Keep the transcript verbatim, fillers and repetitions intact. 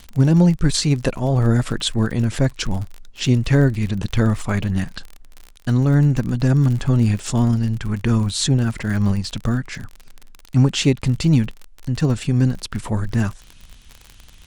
When Emily perceived that all her efforts were ineffectual, she interrogated the terrified Annette, and learned that Madame Montoni had fallen into a doze soon after Emily's departure, in which she had continued until a few minutes before her death.